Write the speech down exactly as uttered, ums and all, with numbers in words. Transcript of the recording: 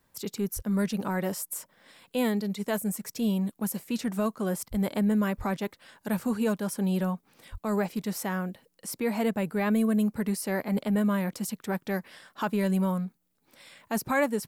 Institute's Emerging Artists, and in two thousand sixteen was a featured vocalist in the M M I project Refugio del Sonido, or Refuge of Sound, spearheaded by Grammy-winning producer and M M I artistic director Javier Limon. As part of this